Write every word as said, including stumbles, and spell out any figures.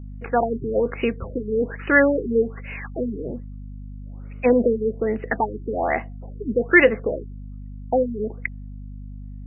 that I'll be able to pull through is um, and the reasons about the, the fruit of the spirit. Um,